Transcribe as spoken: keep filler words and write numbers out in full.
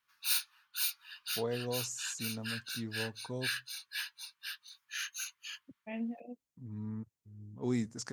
Fuegos, si no me equivoco. Mm, uy, es que